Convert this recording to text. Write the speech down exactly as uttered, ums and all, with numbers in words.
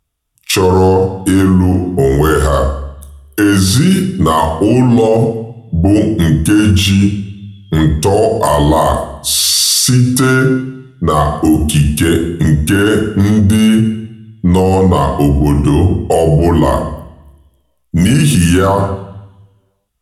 chọrọ ịlụ onwe ha. Ezi na ụlọ bụ nke ji ntọala site na okike nke ndị nọ n'obodo ọbụla. N'ihi ya,